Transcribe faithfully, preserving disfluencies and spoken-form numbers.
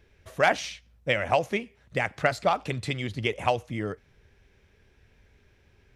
fresh. They are healthy. Dak Prescott continues to get healthier